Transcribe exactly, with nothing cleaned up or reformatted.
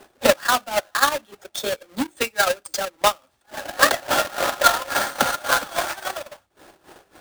Look, how about I get the kid and you figure out what to tell the mom?